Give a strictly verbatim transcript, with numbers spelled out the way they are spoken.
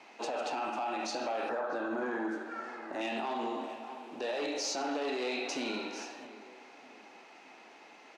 Tough time finding somebody to help them move. And on the eighth, Sunday the eighteenth,